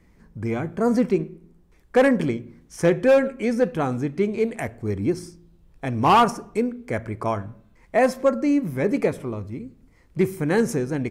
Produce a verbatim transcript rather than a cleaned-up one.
They are transiting. Currently, Saturn is transiting in Aquarius and Mars in Capricorn. As per the Vedic astrology, the finances and